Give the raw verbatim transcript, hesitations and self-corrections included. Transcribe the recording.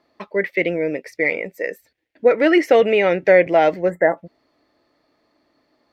awkward fitting room experiences. What really sold me on Third Love was the